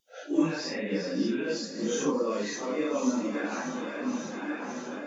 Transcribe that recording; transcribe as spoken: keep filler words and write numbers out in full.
Una sèrie de llibres sobre la història de la humanitat.